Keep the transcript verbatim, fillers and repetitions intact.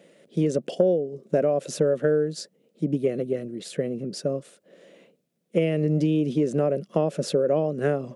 He is a Pole, that officer of hers, he began again, restraining himself. And indeed, he is not an officer at all now.